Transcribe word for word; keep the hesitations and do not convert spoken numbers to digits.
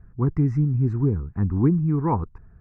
what is in his will, and when he wrought,